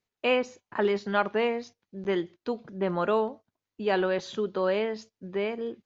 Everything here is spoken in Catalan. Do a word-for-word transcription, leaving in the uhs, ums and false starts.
És a l'est-nord-est del Tuc de Moró i a l'oest-sud-oest del